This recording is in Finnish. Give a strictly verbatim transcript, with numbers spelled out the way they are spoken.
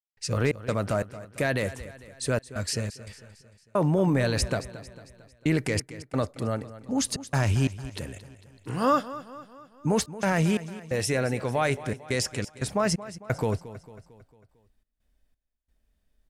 Se on riittävän taitava kädet syöttääkseen. Se on mun mielestä ilkeästi sanottuna, niin musta se vähän hiittelee. No? Musta vähän hiittelee siellä niinku vaihtelee keskellä. Jos mä olisin kouttu.